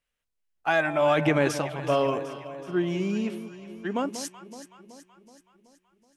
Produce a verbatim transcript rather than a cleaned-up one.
I don't know. I give myself about three, three months.